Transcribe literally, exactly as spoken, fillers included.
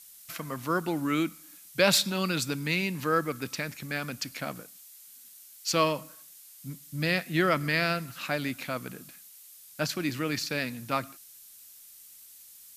from a verbal root, best known as the main verb of the tenth commandment, to covet. So man, you're a man highly coveted. That's what he's really saying. And Doctor